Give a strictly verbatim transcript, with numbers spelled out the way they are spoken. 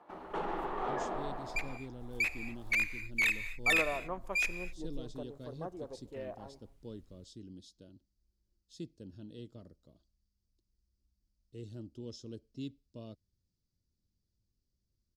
Jos V D sitä vielä löytyy, minä hankin hänelle hoidon, sellaisen, joka hetkeksi kääntää sitä poikaa silmistään. Sitten hän ei karkaa. Eihän tuossa ole tippaa.